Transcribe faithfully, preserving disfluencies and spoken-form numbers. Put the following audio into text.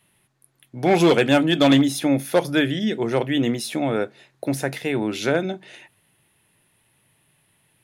Bonjour et bienvenue dans l'émission Force de vie. Aujourd'hui, une émission euh, consacrée aux jeunes.